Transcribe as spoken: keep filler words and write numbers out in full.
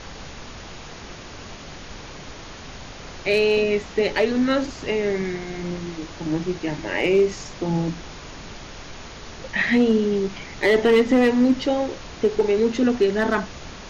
Este, hay unos, eh, ¿cómo se llama esto? Ay, allá también se ve mucho, se come mucho lo que es la